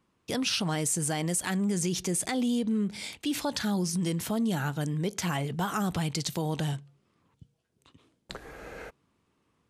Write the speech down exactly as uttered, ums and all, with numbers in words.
im Schweiße seines Angesichtes erleben, wie vor tausenden von Jahren Metall bearbeitet wurde.